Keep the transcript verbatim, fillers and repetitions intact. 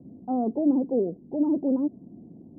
เออกู้มาให้กูกู้มาให้กูนะ